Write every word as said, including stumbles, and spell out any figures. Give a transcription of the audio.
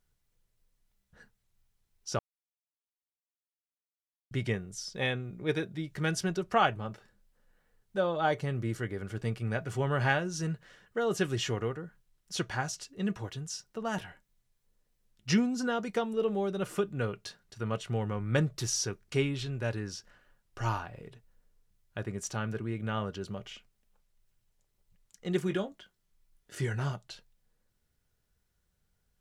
So begins, and with it the commencement of Pride Month. Though I can be forgiven for thinking that the former has, in relatively short order, surpassed in importance the latter. June's now become little more than a footnote to the much more momentous occasion that is Pride. I think it's time that we acknowledge as much. And if we don't, fear not.